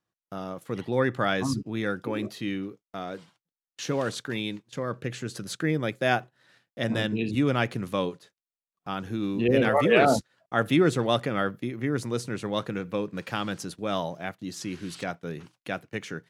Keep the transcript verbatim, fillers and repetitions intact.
uh, for the Glory Prize, we are going to uh, show our screen, show our pictures to the screen like that, and then you and I can vote on who. Yeah, and our oh, viewers, yeah. our viewers are welcome. Our viewers and listeners are welcome to vote in the comments as well after you see who's got the got the picture.